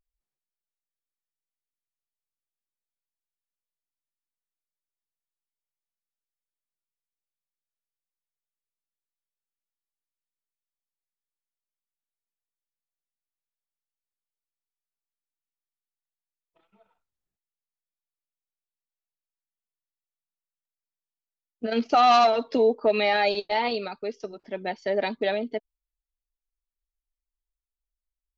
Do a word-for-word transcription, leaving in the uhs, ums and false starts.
Non so tu come hai lei, ma questo potrebbe essere tranquillamente